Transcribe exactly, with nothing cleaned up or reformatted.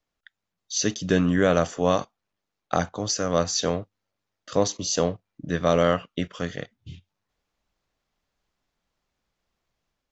Ce qui donne lieu à la fois à conservation, transmission des valeurs et progrès.